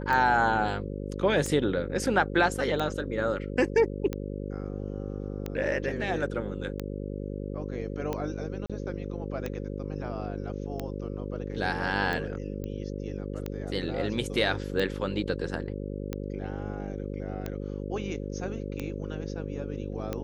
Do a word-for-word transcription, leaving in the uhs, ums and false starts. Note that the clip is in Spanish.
a... ¿Cómo decirlo? Es una plaza y al lado está el mirador. Ah, no es nada del otro mundo. Ok, pero al, al menos es también como para que te tomes la, la foto, ¿no? Para que Claro. el Misty en la parte de Sí, el, el atrás y Misty todo. af- del fondito te sale. Claro, claro. Oye, ¿sabes qué? Una vez había averiguado